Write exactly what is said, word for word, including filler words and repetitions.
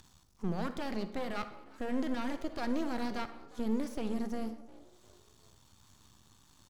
Motor ரிப்பேரா, ரெண்டு நாளைக்கு தண்ணி வராதா, என்ன செய்யறது?